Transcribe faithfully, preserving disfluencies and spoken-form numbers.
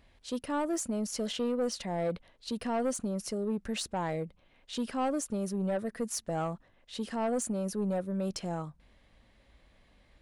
She called us names till she was tired, she called us names till we perspired. She called us names we never could spell, she called us names we never may tell.